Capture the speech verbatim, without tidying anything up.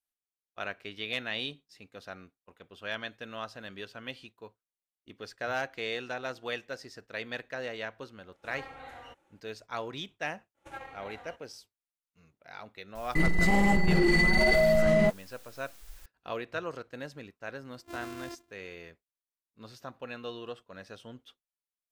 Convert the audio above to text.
para que lleguen ahí, sin que, o sea, porque pues obviamente no hacen envíos a México. Y pues cada que él da las vueltas y se trae merca de allá, pues me lo trae. Entonces ahorita, ahorita pues, aunque no va a faltar mucho tiempo para que comience a pasar, ahorita los retenes militares no están, este, no se están poniendo duros con ese asunto.